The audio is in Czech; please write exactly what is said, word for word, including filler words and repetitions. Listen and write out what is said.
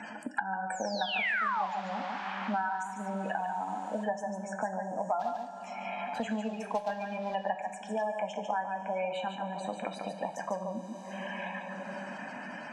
který naprosto zraženě má svý uh, úžasný skleněný obal, což může být v koupelně méně nepraktický, ale každopádně ty šampony jsou prostě peckový.